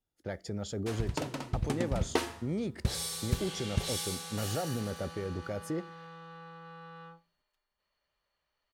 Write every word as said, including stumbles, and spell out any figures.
w trakcie naszego życia. A ponieważ nikt nie uczy nas o tym na żadnym etapie edukacji,